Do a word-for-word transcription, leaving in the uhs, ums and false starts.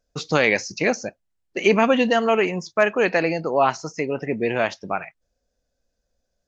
সুস্থ হয়ে গেছে, ঠিক আছে। তো এইভাবে যদি আমরা ওরা ইন্সপায়ার করি তাহলে কিন্তু ও আস্তে আস্তে এগুলো থেকে বের হয়ে আসতে পারে।